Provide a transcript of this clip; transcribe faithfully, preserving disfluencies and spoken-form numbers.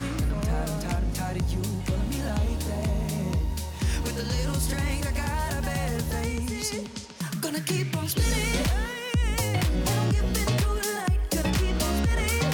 And I'm tired, I'm tired, I'm tired of you killing me like that. With a little strength, I got a bad face. I'm gonna keep on spinning.